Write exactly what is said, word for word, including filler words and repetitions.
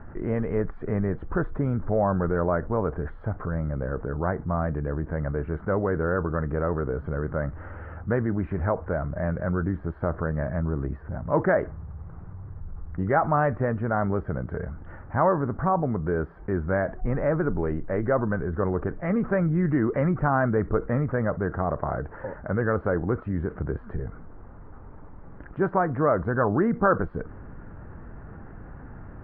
in its in its pristine form, where they're like, well, if they're suffering and they're of their right mind and everything, and there's just no way they're ever going to get over this and everything, maybe we should help them and, and reduce the suffering and release them. Okay, you got my attention, I'm listening to you. However, the problem with this is that inevitably a government is going to look at anything you do anytime they put anything up there codified, and they're going to say, well, let's use it for this too. Just like drugs, they're going to repurpose it.